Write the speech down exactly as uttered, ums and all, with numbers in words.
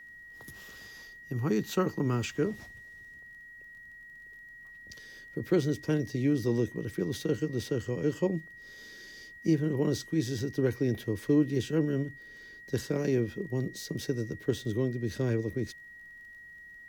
Im Hayit Tzarech L'Mashka, if a person is planning to use the liquid, even if one squeezes it directly into a food, Yesh Omrim Techayev, one some say that the person is going to be chayev, like we